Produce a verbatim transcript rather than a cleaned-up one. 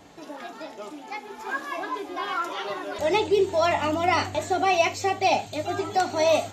অনেকদিন পর আমরা সবাই একসাথে একত্রিত হয়ে